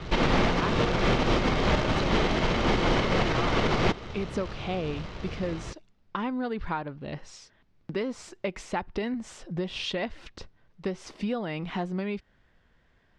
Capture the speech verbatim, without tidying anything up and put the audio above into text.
It's okay, because I'm really proud of this. This acceptance, this shift, this feeling has made me